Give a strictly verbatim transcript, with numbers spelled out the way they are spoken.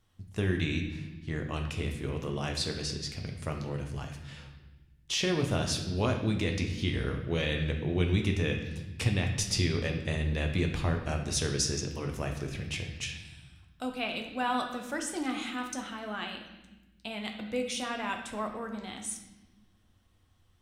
thirty here on K F U O, the live services coming from Lord of Life. Share with us what we get to hear when when we get to connect to and, and uh, be a part of the services at Lord of Life Lutheran Church. Okay, well, the first thing I have to highlight, and a big shout out to our organist,